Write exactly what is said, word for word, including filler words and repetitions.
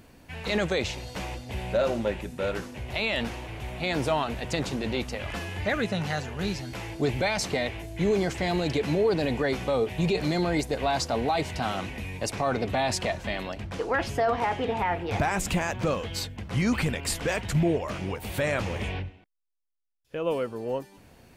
Innovation. That'll make it better. And hands-on attention to detail. Everything has a reason. With Basscat, you and your family get more than a great boat. You get memories that last a lifetime as part of the Basscat family. We're so happy to have you. Basscat Boats. You can expect more with family. Hello, everyone.